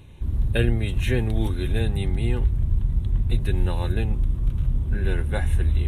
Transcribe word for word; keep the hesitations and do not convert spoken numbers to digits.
Almi ǧǧan wuglan imi i d-nneɣlen lerbaḥ fell-i.